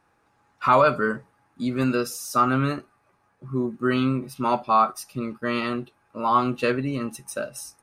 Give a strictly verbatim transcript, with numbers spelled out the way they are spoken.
However, even the Sunamite who bring smallpox can grant longevity and success.